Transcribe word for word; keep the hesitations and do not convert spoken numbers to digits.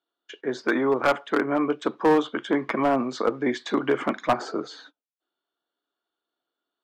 is that you will have to remember to pause between commands of these two different classes.